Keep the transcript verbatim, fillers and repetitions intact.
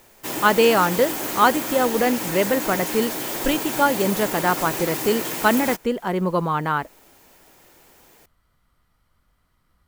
அதே ஆண்டு ஆதித்யாவுடன் ரெபெல் படத்தில் பிரீத்திகா என்ற கதாபாத்திரத்தில் கன்னடத்தில் அறிமுகமானார்.